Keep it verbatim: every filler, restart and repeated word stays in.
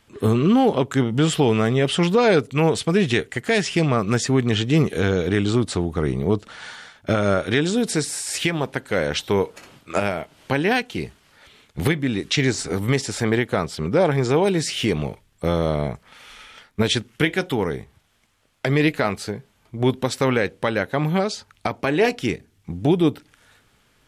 Ну, безусловно, они обсуждают, но смотрите, какая схема на сегодняшний день реализуется в Украине. Вот реализуется схема такая, что поляки выбили через, вместе с американцами, да, организовали схему, значит, при которой американцы будут поставлять полякам газ, а поляки будут